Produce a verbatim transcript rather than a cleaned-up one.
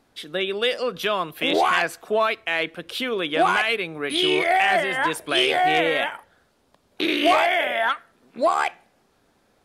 The little John fish what? has quite a peculiar what? mating ritual, yeah. as is displayed yeah. here. Yeah! What?